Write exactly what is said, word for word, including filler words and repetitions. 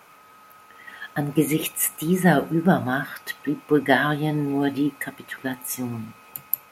Angesichts dieser Übermacht blieb Bulgarien nur die Kapitulation.